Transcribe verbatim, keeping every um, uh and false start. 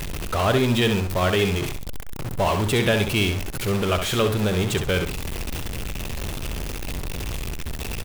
Car engine పాడైంది, బాగు చేయడానికి రెండు లక్షలు అవుతుందని చెప్పారు.